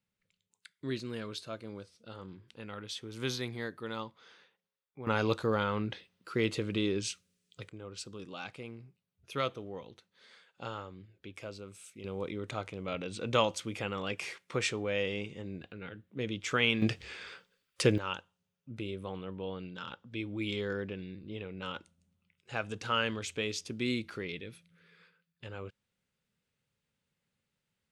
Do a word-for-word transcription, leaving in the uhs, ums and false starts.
recently I was talking with um, an artist who was visiting here at Grinnell. When I look around, creativity is like noticeably lacking throughout the world um, because of, you know, what you were talking about. As adults, we kind of like push away and, and are maybe trained to not be vulnerable and not be weird and, you know, not have the time or space to be creative. And I was